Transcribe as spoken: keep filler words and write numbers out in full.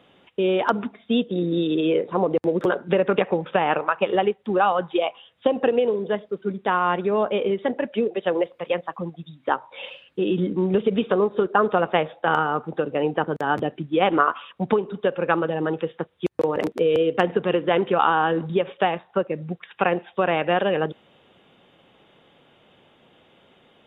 E a Book City diciamo, abbiamo avuto una vera e propria conferma che la lettura oggi è sempre meno un gesto solitario e sempre più invece è un'esperienza condivisa. E lo si è visto non soltanto alla festa appunto organizzata da, da P D E, ma un po' in tutto il programma della manifestazione. E penso per esempio al B F F, che è Books Friends Forever, la